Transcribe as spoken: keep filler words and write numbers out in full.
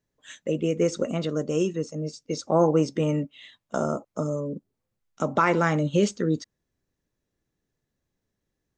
They did this with Angela Davis, and it's it's always been a a, a byline in history.